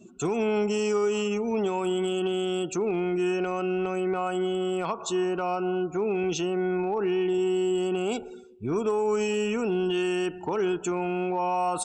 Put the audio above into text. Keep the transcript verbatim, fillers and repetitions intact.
중기의 운용이니 중기는 의망이 합질한 중심 원리이니 유도의 윤집 골중과